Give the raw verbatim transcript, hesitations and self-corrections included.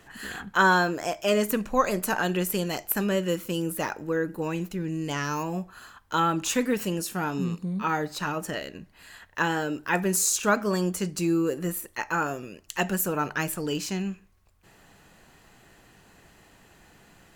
Yeah. Um, and it's important to understand that some of the things that we're going through now um, trigger things from mm-hmm. our childhood. Um, I've been struggling to do this um, episode on isolation.